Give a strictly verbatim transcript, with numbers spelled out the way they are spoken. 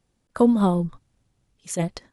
"Come home," he said.